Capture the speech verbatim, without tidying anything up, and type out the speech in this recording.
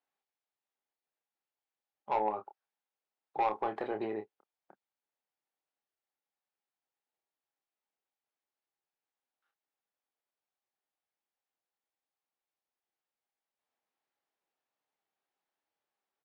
¿O a, o a cuál te refieres?